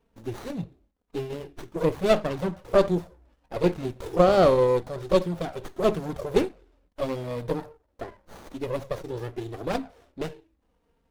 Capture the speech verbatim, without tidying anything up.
décide. Et tu pourrais faire par exemple trois tours avec les trois euh, candidats qui vont faire. Et tu pourrais te retrouver euh, dans. Enfin, il devrait se passer dans un pays normal, mais